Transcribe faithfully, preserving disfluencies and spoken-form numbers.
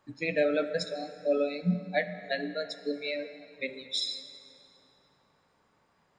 quickly developed a strong following at Melbourne's premier venues.